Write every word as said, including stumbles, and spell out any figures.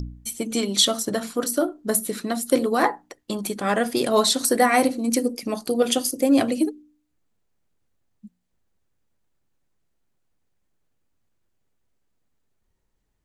تدي للشخص ده فرصة، بس في نفس الوقت انتي تعرفي هو الشخص ده عارف ان انتي كنت مخطوبة لشخص تاني قبل كده.